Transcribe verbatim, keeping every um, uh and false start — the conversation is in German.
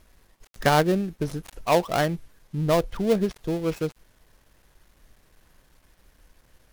Skagen besitzt auch ein naturhistorisches